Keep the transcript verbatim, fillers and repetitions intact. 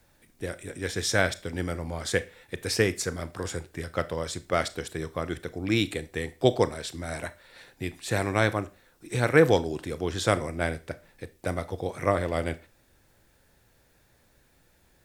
Ja, ja, ja se säästö nimenomaan se, että seitsemän prosenttia katoaisi päästöistä, joka on yhtä kuin liikenteen kokonaismäärä, niin sehän on aivan ihan revoluutio, voisi sanoa näin, että, että tämä koko raahelainen